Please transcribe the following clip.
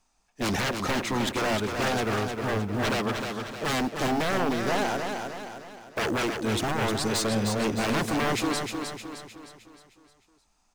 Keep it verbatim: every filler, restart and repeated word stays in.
and help countries get out of debt or, or whatever. And, and not only that, but wait, there's more, as they say in the late night infomercials.